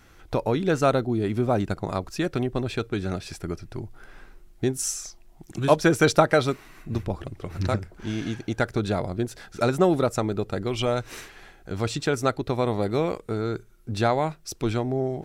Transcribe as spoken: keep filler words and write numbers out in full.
to o ile zareaguje i wywali taką aukcję, to nie ponosi odpowiedzialności z tego tytułu. Więc opcja jest też taka, że dupochron trochę, tak? I, i, i tak to działa. Więc, ale znowu wracamy do tego, że właściciel znaku towarowego y, działa z poziomu